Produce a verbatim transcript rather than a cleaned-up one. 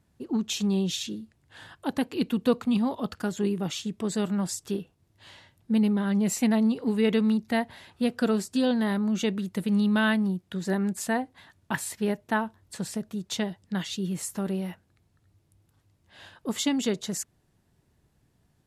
i účinnější. A tak i tuto knihu odkazuji vaší pozornosti. Minimálně si na ní uvědomíte, jak rozdílné může být vnímání tuzemce a světa, co se týče naší historie. Ovšem, že český